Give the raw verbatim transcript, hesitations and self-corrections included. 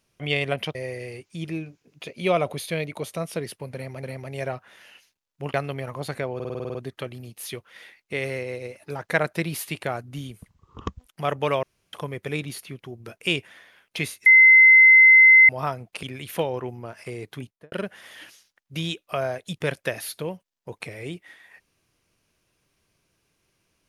Mi hai lanciato, ehm, il cioè io alla questione di costanza risponderei in maniera in maniera volgandomi a una cosa che avevo detto all'inizio. Ehm, la caratteristica di Marble Horse come playlist YouTube e ci s anche il i forum e Twitter di, uhm, ipertesto, okay?